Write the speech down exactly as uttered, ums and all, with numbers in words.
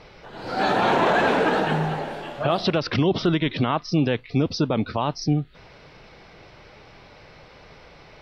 Hörst du das knurpselige Knarzen der Knirpse beim Quarzen?